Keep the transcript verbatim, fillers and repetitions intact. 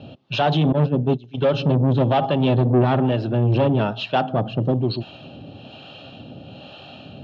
Rzadziej może być widoczne guzowate, nieregularne zwężenia światła przewodu żółtego.